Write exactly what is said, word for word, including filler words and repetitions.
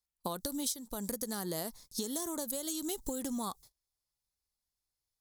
Automation பண்றதுனால எல்லாரோட வேலையுமே போயிடுமா?